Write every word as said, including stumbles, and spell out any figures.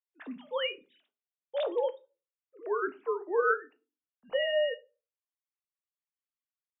complete, almost word for word.